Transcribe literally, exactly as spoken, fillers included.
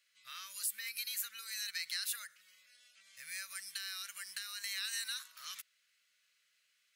हाँ उसमें कि नहीं सब लोग इधर पे क्या शॉट बंटा है और बंटा वाले याद है ना?